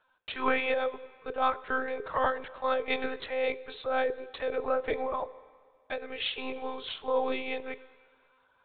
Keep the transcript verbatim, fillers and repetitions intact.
two a m The Doctor and Carnes climb into the tank beside Lieutenant Leffingwell, and the machine moves slowly into